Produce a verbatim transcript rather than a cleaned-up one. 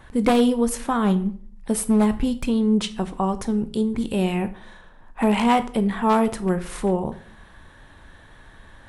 The day was fine, a snappy tinge of autumn in the air. Her head and heart were full.